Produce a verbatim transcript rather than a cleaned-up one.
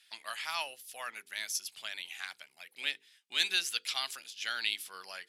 or how far in advance does planning happen? Like when when does the conference journey for like